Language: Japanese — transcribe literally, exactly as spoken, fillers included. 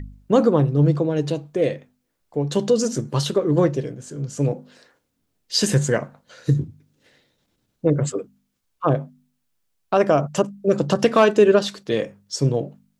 マグマに飲み込まれちゃって、こう、ちょっとずつ場所が動いてるんですよね、その施設が。なんかそはい。あ、だから、たなんか建て替えてるらしくて、その